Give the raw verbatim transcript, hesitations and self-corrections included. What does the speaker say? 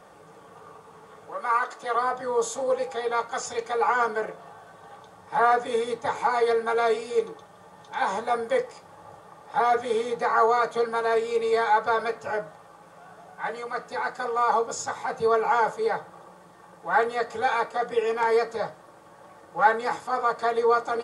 ومع اقتراب وصولك إلى قصرك العامر هذه تحايا الملايين، أهلا بك. هذه دعوات الملايين يا أبا متعب، أن يمتعك الله بالصحة والعافية، وأن يكلأك بعنايته، وأن يحفظك لوطنك.